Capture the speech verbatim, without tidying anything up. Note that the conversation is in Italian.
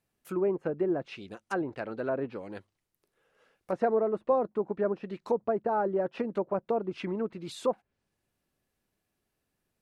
Influenza della Cina all'interno della regione. Passiamo ora allo sport, occupiamoci di Coppa Italia, centoquattordici minuti di sofferenza.